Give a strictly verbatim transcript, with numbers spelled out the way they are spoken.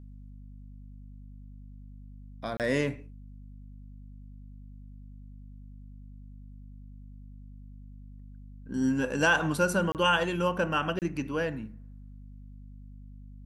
على ايه؟ ل- لا، مسلسل موضوع عائلي اللي هو كان مع ماجد الكدواني.